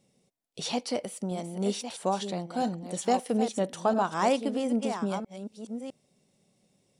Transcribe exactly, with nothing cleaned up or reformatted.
Ich hätte es mir nicht vorstellen können. Das wäre für mich eine Träumerei gewesen, die ich mir